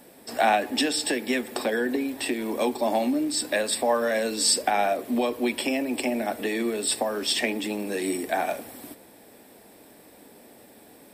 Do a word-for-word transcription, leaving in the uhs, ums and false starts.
Uh, just to give clarity to Oklahomans as far as uh, what we can and cannot do as far as changing the uh,